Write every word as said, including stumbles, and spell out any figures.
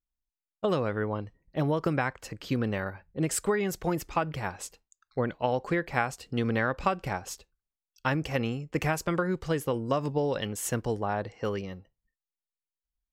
Hello everyone, and welcome back to Q-Numenera, an Experience Points podcast. We're an all-queer cast Numenera podcast. I'm Kenny, the cast member who plays the lovable and simple lad Hillian.